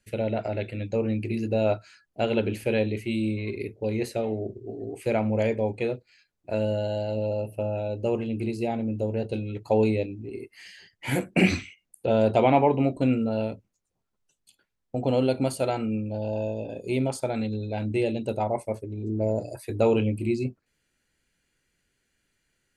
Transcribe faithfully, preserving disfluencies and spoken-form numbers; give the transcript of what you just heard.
فرقة لا، لكن الدوري الإنجليزي ده أغلب الفرق اللي فيه كويسة و- وفرق مرعبة وكده. آه، فالدوري الإنجليزي يعني من الدوريات القوية اللي آه، طب أنا برضو ممكن ممكن أقول لك مثلا آه، إيه مثلا الأندية اللي أنت تعرفها في ال- في الدوري الإنجليزي.